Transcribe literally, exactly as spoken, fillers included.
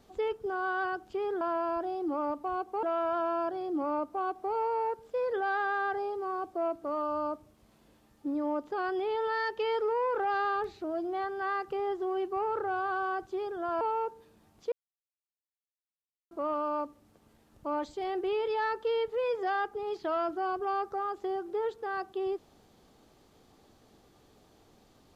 Signak chilari mo pop lari mo pop chilari mo pop Nyotanila ke lura shudmena ke zui bora chilap chilap Oshem birya ki fizat nisha zabla kansik dishta ki